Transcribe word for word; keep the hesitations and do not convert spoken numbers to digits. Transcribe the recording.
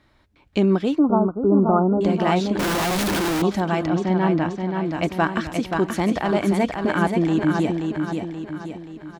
Im Regenwald stehen Bäume der gleichen Kilometer weit auseinander. Etwa achtzig Prozent aller Insektenarten leben hier.